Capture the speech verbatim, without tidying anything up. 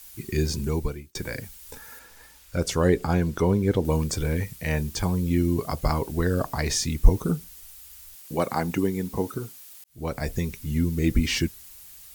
is nobody today. That's right, I am going it alone today and telling you about where I see poker, what I'm doing in poker, what I think you maybe should